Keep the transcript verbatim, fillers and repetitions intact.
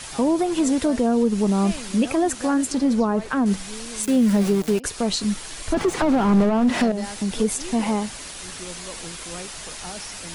Holding his little girl with one arm, Nicholas glanced at his wife and, seeing her guilty expression, put his other arm around her and kissed her hair.